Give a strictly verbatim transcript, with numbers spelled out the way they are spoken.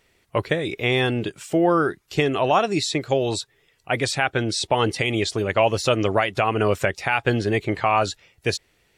Okay, and for, can a lot of these sinkholes, I guess, happen spontaneously, like all of a sudden the right domino effect happens and it can cause this